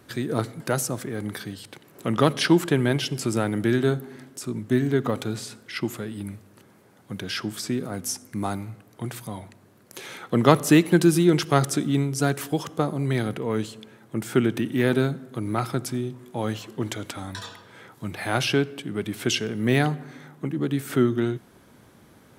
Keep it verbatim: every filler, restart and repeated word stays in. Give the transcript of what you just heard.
das auf Erden kriecht. Und Gott schuf den Menschen zu seinem Bilde, zum Bilde Gottes schuf er ihn. Und er schuf sie als Mann und Frau. Und Gott segnete sie und sprach zu ihnen, seid fruchtbar und mehret euch und füllet die Erde und machet sie euch untertan und herrschet über die Fische im Meer und über die Vögel